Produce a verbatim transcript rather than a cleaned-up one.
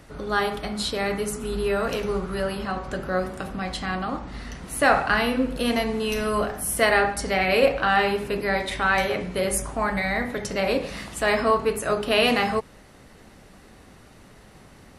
like and share this video. It will really help the growth of my channel. So I'm in a new setup today. I figure I try this corner for today. So I hope it's okay, and I hope